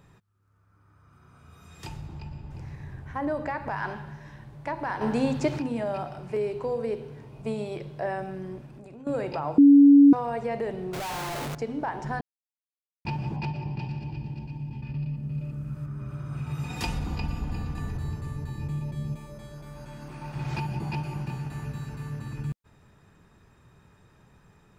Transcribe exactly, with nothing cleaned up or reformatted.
Hello các bạn. Các bạn đi chích ngừa về Covid vì um, những người bảo cho gia đình và chính bản thân.